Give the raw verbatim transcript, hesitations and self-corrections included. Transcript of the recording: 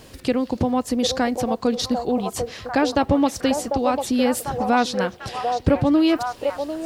w kierunku pomocy mieszkańcom okolicznych ulic. Każda pomoc w tej sytuacji jest ważna. Proponuję